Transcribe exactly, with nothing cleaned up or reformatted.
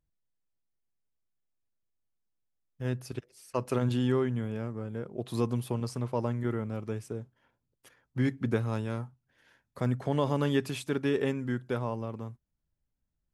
Evet, Reis satrancı iyi oynuyor ya, böyle otuz adım sonrasını falan görüyor neredeyse. Büyük bir deha ya. Hani Konoha'nın yetiştirdiği en büyük dehalardan.